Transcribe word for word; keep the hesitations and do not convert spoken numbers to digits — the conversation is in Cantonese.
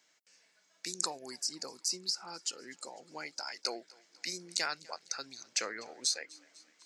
邊個會知道尖沙咀港威大道邊間雲吞麵最好食